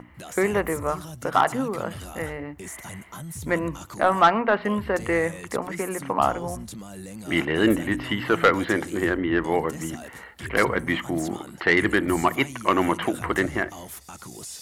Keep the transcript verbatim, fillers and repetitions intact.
følte, at det var berettiget også. Øh, men der var mange, der synes, at det, det var måske lidt for meget det gode. Vi lavede en lille teaser før udsendelsen her, Mia, hvor vi skrev, at vi skulle tale med nummer et og nummer to på den her